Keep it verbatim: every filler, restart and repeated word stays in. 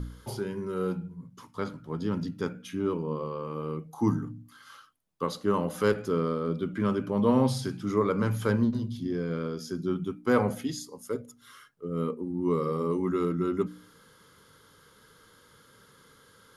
C'est une, presque on pourrait dire, une dictature euh, cool. Parce qu'en en fait, euh, depuis l'indépendance, c'est toujours la même famille qui est, c'est de, de père en fils, en fait, euh, où, euh, où le, le, le